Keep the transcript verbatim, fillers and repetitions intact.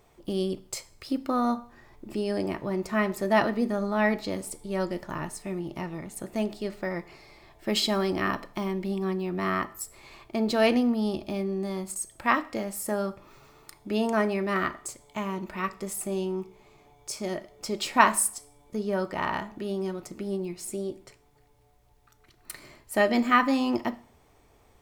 eight people viewing at one time. So that would be the largest yoga class for me ever. So thank you for, for showing up and being on your mats and joining me in this practice. So being on your mat and practicing to to trust the yoga, being able to be in your seat. So I've been having a